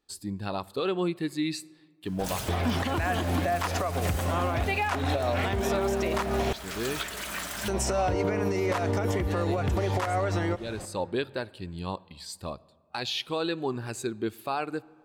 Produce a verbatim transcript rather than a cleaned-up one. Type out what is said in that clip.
این طرفدار محیط زیست که موفق گر سابق در کنیا ایستاد. اشکال منحصر به فرد